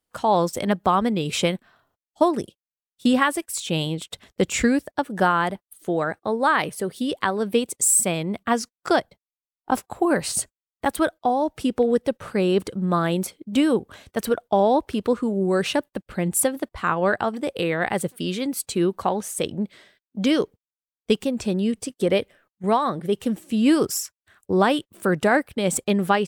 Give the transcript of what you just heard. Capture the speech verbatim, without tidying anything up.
calls an abomination holy. He has exchanged the truth of God for a lie. So he elevates sin as good. Of course, that's what all people with depraved minds do. That's what all people who worship the prince of the power of the air, as Ephesians two calls Satan, do. They continue to get it wrong. They confuse light for darkness and vice